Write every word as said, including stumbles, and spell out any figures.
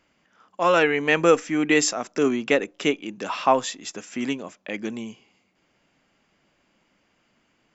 all I remember a few days after we get a cake in the house is the feeling of agony